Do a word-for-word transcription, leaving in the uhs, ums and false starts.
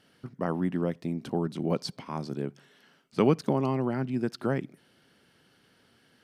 by redirecting towards what's positive. So what's going on around you that's great?